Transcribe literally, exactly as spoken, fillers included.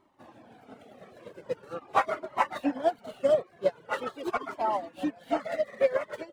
She loves to show. Yeah, she's just, she, she's just very